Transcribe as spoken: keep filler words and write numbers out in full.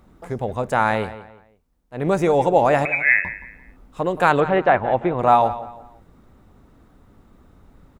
คือผมเข้าใจแต่ในเมื่อซีอีโอเขาบอกว่าอยากให้เขาต้องการลดค่าใช้จ่ายของออฟฟิศของเรา